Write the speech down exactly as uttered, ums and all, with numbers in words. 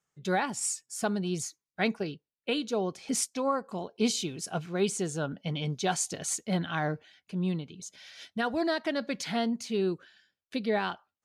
address some of these, frankly, age-old historical issues of racism and injustice in our communities. Now, we're not going to pretend to figure out